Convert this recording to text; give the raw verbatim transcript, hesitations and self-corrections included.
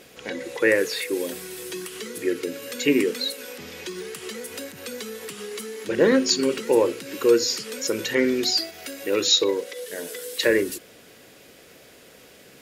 and requires fewer building materials. But that's not all, because sometimes they also uh, challenge